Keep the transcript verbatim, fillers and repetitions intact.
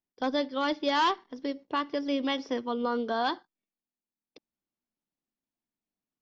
Doctor Garcia has been practicing medicine for longer.